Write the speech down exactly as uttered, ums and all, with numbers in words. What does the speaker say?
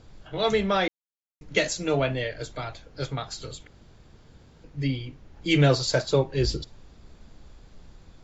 Well, I mean, my gets nowhere near as bad as Matt's does. The emails are set up is